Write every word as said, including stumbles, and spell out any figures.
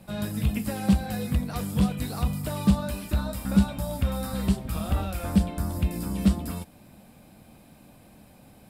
من أصوات الأبطال تفهم ما يقال.